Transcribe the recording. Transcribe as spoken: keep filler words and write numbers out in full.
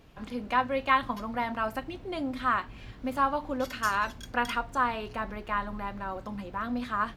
ถึงการบริการของโรงแรมเราสักนิดนึงค่ะไม่ทราบว่าคุณลูกค้าประทับใจการบริการโรงแรมเราตรงไหนบ้างไหมคะ